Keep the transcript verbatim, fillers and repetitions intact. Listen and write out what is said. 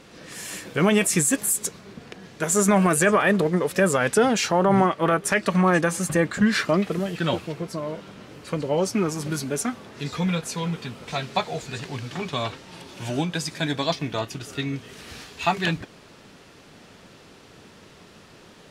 Wenn man jetzt hier sitzt, das ist nochmal sehr beeindruckend auf der Seite. Schau doch mal, oder zeig doch mal, das ist der Kühlschrank. Warte mal, ich genau. guck mal kurz noch von draußen, das ist ein bisschen besser. In Kombination mit dem kleinen Backofen, der hier unten drunter wohnt, das ist die kleine Überraschung dazu. Deswegen haben wir den